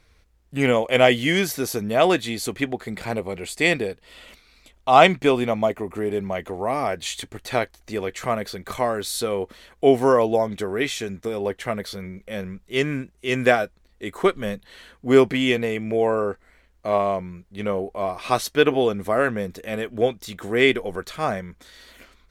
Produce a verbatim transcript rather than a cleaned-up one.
you know, and I use this analogy so people can kind of understand it. I'm building a microgrid in my garage to protect the electronics in cars. So over a long duration, the electronics and in, in, in that equipment will be in a more, um, you know, uh, hospitable environment, and it won't degrade over time.